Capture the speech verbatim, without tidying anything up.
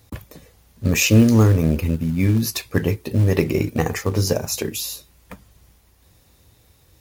Machine learning can be used to predict and mitigate natural disasters.